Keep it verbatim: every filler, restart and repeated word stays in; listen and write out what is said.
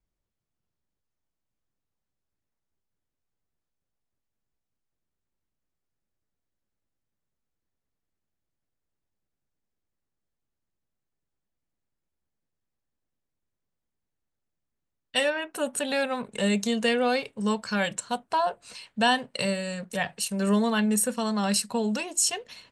Evet, hatırlıyorum. E, Gilderoy Lockhart. Hatta ben e, ya şimdi roman annesi falan aşık olduğu için